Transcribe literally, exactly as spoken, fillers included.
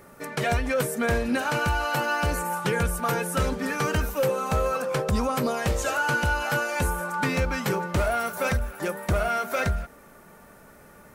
Can you smell nice? Your smile so beautiful. You are my choice, baby. You're perfect. You're perfect.